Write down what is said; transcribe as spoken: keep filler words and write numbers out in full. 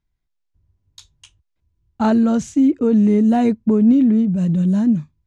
A lọ sí Olè Láípo nílùú Ìbàdàn lánàá